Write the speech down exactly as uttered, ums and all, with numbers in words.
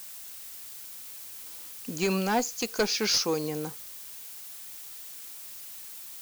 гимнастика шишонина